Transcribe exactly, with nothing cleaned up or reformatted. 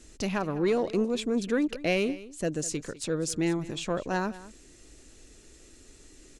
To have a real Englishman's drink, eh? Said the Secret Service man with a short laugh.